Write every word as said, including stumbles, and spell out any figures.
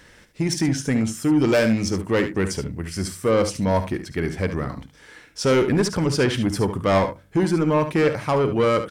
He sees things through the lens of Great Britain, which is his first market to get his head around. So in this conversation, we talk about who's in the market, how it works,